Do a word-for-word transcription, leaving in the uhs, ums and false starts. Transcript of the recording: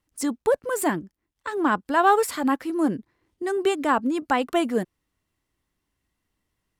जोबोद मोजां! आं माब्लाबाबो सानाखैमोन नों बे गाबनि बाइक बायगोन।